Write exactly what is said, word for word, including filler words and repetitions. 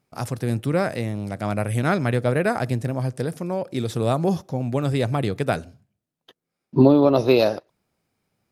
a Fuerteventura en la Cámara Regional, Mario Cabrera, a quien tenemos al teléfono y lo saludamos con buenos días. Mario, ¿qué tal? Muy buenos días.